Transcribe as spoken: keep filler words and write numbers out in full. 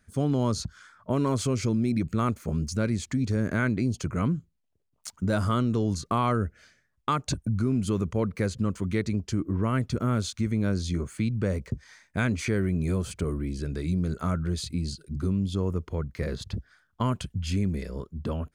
Follow us on our social media platforms, that is Twitter and Instagram. The handles are at Gumzo the podcast, not forgetting to write to us, giving us your feedback and sharing your stories. And the email address is gumzo the podcast at gmail dot com.